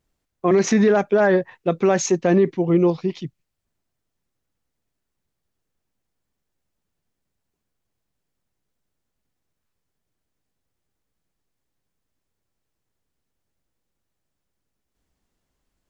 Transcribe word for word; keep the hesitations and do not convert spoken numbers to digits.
On a cédé la place, la place cette année pour une autre équipe.